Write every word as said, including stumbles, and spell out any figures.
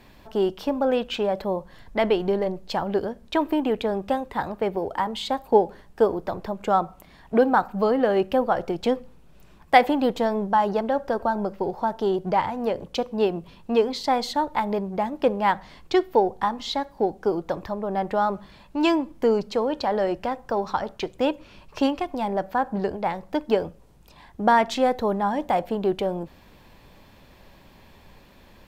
Kỳ Kimberly Chiato đã bị đưa lên chảo lửa trong phiên điều trần căng thẳng về vụ ám sát cuộc cựu Tổng thống Trump, đối mặt với lời kêu gọi từ chức. Tại phiên điều trần, bà Giám đốc Cơ quan Mật vụ Hoa Kỳ đã nhận trách nhiệm những sai sót an ninh đáng kinh ngạc trước vụ ám sát cuộc cựu Tổng thống Donald Trump, nhưng từ chối trả lời các câu hỏi trực tiếp, khiến các nhà lập pháp lưỡng đảng tức giận. Bà Chiato nói tại phiên điều trần